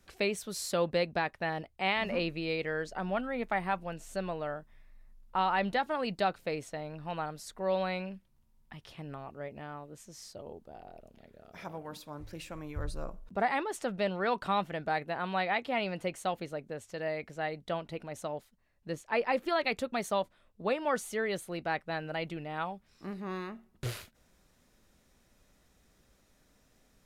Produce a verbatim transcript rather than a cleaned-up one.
face was so big back then, and mm-hmm. aviators. I'm wondering if I have one similar. Uh, I'm definitely duck facing. Hold on, I'm scrolling. I cannot right now. This is so bad. Oh my God. I have a worse one. Please show me yours though. But I, I must have been real confident back then. I'm like, I can't even take selfies like this today because I don't take myself this. I, I feel like I took myself way more seriously back then than I do now. Mm-hmm.